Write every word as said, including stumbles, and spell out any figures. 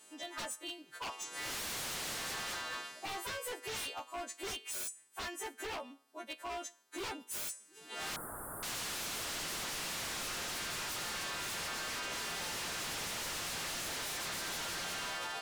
London has been cut. While fans of Glee are called Greeks, fans of Glum would be called Glunts.